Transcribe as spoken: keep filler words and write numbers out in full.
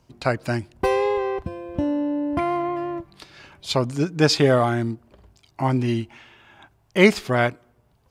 type thing. So th this here, I'm on the eighth fret,